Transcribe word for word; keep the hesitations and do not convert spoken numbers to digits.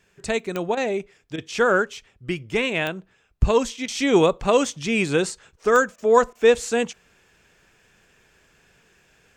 taken away, the church began post-Yeshua, post-Jesus, third, fourth, fifth century.